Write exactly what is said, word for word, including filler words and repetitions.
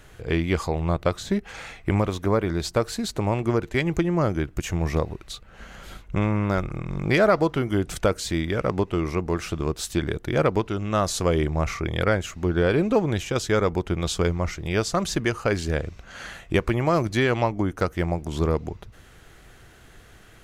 Ехал на такси, и мы разговаривали с таксистом, он говорит, я не понимаю, говорит, почему жалуются. Я работаю, говорит, в такси, я работаю уже больше двадцати лет. Я работаю на своей машине. Раньше были арендованы, сейчас я работаю на своей машине. Я сам себе хозяин. Я понимаю, где я могу и как я могу заработать.